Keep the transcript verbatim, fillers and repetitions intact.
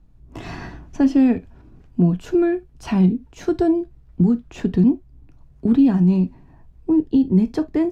사실 뭐 춤을 잘 추든 못 추든 우리 안에 이 내적 댄스